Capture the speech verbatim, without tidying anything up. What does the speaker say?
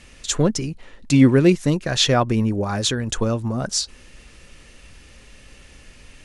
twenty. Do you really think I shall be any wiser in twelve months?